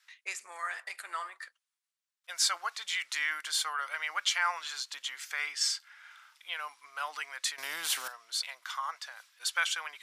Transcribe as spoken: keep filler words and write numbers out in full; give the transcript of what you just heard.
is more economic. And so what did you do to sort of, I mean, what challenges did you face, you know, melding the two newsrooms and content, especially when you